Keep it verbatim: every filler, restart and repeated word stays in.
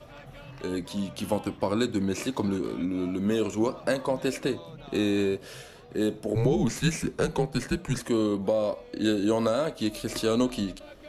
euh, qui, qui vont te parler de Messi comme le, le, le meilleur joueur incontesté. Et, et pour moi aussi, c'est incontesté puisque bah il y, y en a un qui est Cristiano qui